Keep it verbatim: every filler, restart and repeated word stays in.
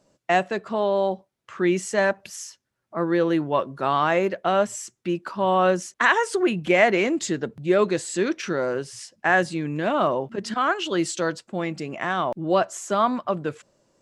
ethical precepts are really what guide us, because as we get into the Yoga Sutras, as you know, Patanjali starts pointing out what some of the